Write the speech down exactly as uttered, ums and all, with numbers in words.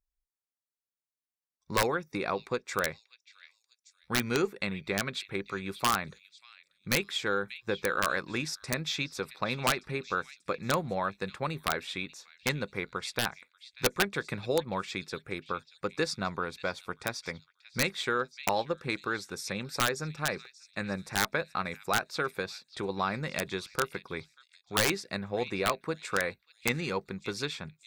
Lower the output tray. Remove any damaged paper you find. Make sure that there are at least ten sheets of plain white paper, but no more than twenty-five sheets, in the paper stack. The printer can hold more sheets of paper, but this number is best for testing. Make sure all the paper is the same size and type, and then tap it on a flat surface to align the edges perfectly. Raise and hold the output tray in the open position.